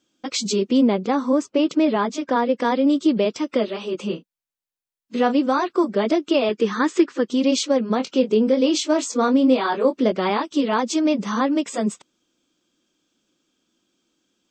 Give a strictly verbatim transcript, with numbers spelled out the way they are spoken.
अध्यक्ष जेपी नड्डा होसपेट में राज्य कार्यकारिणी की बैठक कर रहे थे। रविवार को गदग के ऐतिहासिक फकीरेश्वर मठ के दिंगलेश्वर स्वामी ने आरोप लगाया कि राज्य में धार्मिक संस्था